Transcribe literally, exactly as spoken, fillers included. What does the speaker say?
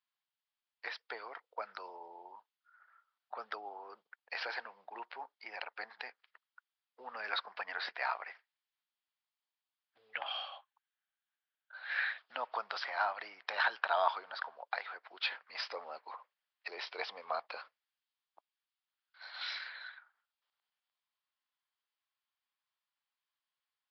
es peor cuando, cuando estás en un grupo y de repente uno de los compañeros se te abre. No. No cuando se abre y te deja el trabajo y uno es como, ay, hijo de pucha, mi estómago, el estrés me mata.